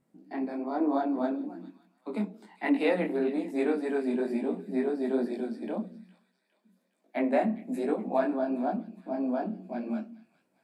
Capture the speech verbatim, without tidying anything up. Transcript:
and then one, one, one, one. Okay, and here it will be zero, zero, zero, zero, zero, zero, zero, zero, and then zero, one, one, one, one, one, one, one.